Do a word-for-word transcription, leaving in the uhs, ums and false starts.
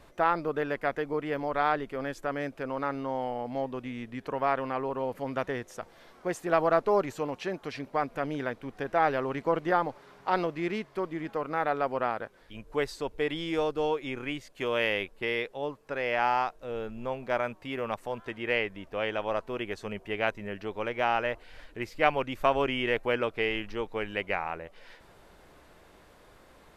tando delle categorie morali che onestamente non hanno modo di, di trovare una loro fondatezza. Questi lavoratori sono centocinquantamila in tutta Italia, lo ricordiamo, hanno diritto di ritornare a lavorare. In questo periodo il rischio è che oltre a eh, non garantire una fonte di reddito ai lavoratori che sono impiegati nel gioco legale, rischiamo di favorire quello che è il gioco illegale.